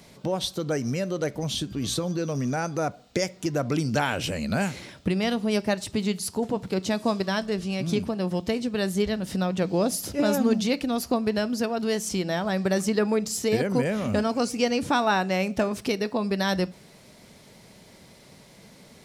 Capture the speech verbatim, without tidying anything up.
Posta da emenda da Constituição denominada P E C da blindagem, né? Primeiro, Rui, eu quero te pedir desculpa, porque eu tinha combinado de vir aqui hum. quando eu voltei de Brasília no final de agosto, é. mas no dia que nós combinamos eu adoeci, né? Lá em Brasília muito seco, é mesmo? Eu não conseguia nem falar, né? Então eu fiquei de combinado.